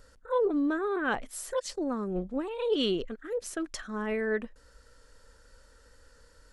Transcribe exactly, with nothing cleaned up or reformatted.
Oh, Ma, it's such a long way, and I'm so tired.